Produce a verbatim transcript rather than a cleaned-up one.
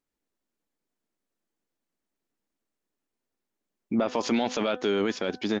Bah forcément, ça va te, oui, ça va t'épuiser.